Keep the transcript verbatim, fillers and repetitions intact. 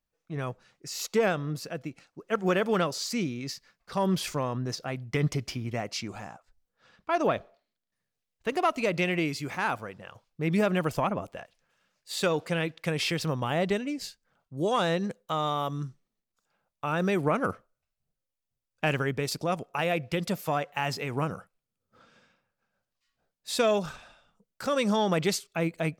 you know, stems at the, what everyone else sees comes from this identity that you have. By the way, think about the identities you have right now. Maybe you have never thought about that. So can I, can I share some of my identities? One, um, I'm a runner at a very basic level. I identify as a runner. So coming home, I just, I, I,